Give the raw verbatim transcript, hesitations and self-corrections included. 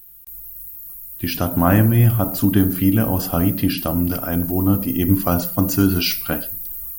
Die Stadt Miami hat zudem viele aus Haiti stammende Einwohner, die ebenfalls Französisch sprechen.